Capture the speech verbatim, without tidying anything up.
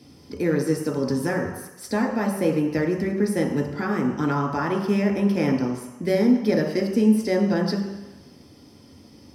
Irresistible desserts. Start by saving thirty-three percent with Prime on all body care and candles. Then get a fifteen stem bunch of